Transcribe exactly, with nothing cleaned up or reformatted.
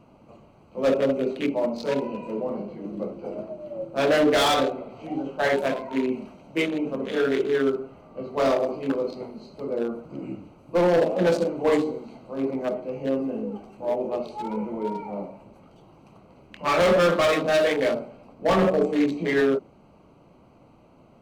I'll let them just keep on singing if they wanted to, but uh, I know God and Jesus Christ have to be beaming from ear to ear as well as He listens to their little innocent voices raising up to Him and for all of us to enjoy as well. I hope everybody's having a wonderful feast here.